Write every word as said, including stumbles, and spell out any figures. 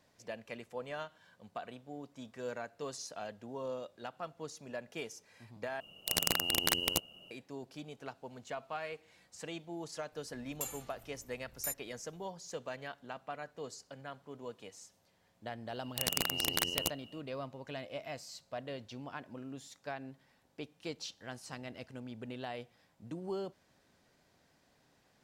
dan California empat ribu tiga ratus lapan puluh sembilan kes dan itu kini telah pun mencapai seribu seratus lima puluh empat kes dengan pesakit yang sembuh sebanyak lapan ratus enam puluh dua kes. Dan dalam menghadapi krisis kesihatan itu, Dewan Perwakilan A S pada Jumaat meluluskan pakej rancangan ekonomi bernilai dua